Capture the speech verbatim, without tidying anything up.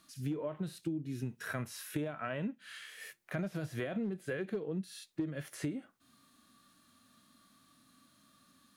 Wie ordnest du diesen Transfer ein? Kann das was werden mit Selke und dem F C?